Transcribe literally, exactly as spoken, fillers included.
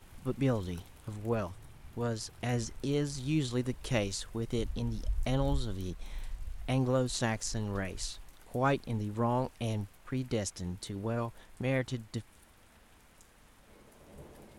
ability of wealth was, as is usually the case with it in the annals of the Anglo-Saxon race, quite in the wrong and predestined to well-merited